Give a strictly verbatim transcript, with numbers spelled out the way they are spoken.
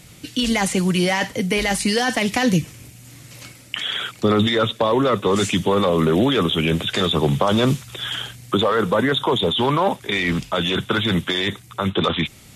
y la seguridad de la ciudad, alcalde. Buenos días, Paula, a todo el equipo de la W y a los oyentes que nos acompañan. Pues a ver, varias cosas. Uno, eh, ayer presenté ante la Fiscalía